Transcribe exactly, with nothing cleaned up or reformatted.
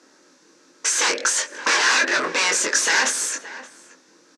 Six. I hope it will be a success.